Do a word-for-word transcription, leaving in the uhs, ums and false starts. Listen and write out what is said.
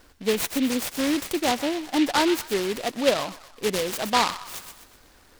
This can be screwed together and unscrewed at will. It is a box.